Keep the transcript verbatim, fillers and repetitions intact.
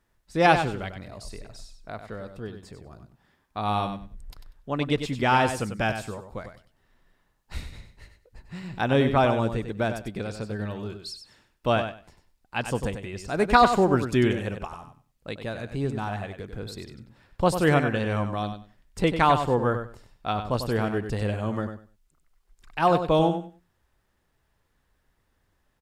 So the Astros are back in the L C S after a three to two win. Um, want to get you guys some bets real quick. I know you probably don't want to take the bets because I said they're going to lose, but I'd still take these. I think Kyle Schwarber's due to hit a bomb. Like, I think he has not had a good postseason. Plus three hundred to hit a home run. Take Kyle Schwarber, uh, plus three hundred to hit a homer. Alec Boehm.